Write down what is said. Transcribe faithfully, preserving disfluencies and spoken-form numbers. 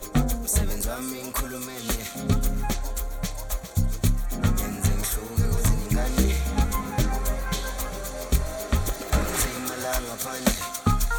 Msebenzi wami ngikhulumele ngenze ngihluke kwezinye ingane ngizima la ngaphandle